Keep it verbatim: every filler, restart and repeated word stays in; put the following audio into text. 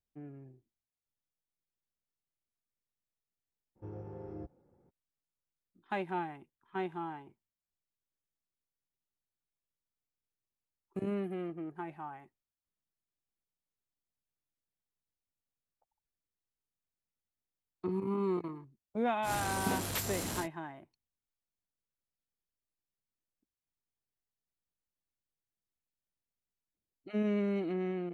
うん。はいはい。はいはい。うん、うん、うん。はいはい。うん。うわー、きつい。はいはい。うん、